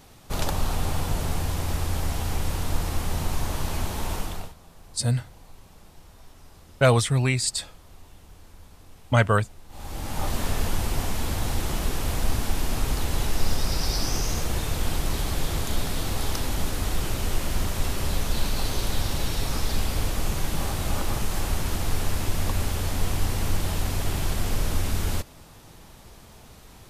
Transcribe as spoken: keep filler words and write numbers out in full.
That was released. My birth.